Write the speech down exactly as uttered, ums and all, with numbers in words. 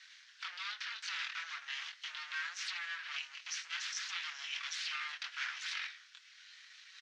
A non-project element in a non-standard ring is necessarily a standard divisor.